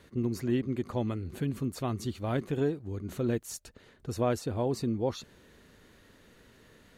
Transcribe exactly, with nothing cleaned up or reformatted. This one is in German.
sind ums Leben gekommen. fünfundzwanzig weitere wurden verletzt. Das Weiße Haus in Washington